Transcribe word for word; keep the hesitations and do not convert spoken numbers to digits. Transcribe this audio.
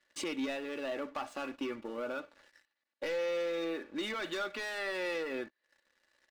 sería el verdadero pasar tiempo, ¿verdad? Eh, digo yo que